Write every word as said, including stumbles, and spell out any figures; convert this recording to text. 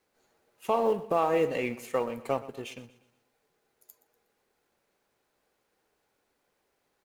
Followed by an egg-throwing competition.